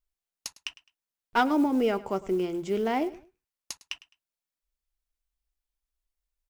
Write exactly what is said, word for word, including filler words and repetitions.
Ang'o momiyo koth ng'eny Julai?